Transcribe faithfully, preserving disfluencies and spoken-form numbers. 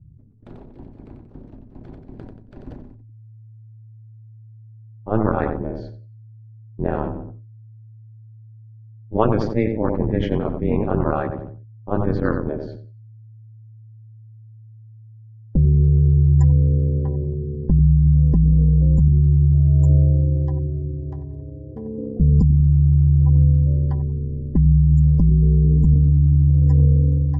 Unerightness. Noun. One state or condition of being unright, undeservedness.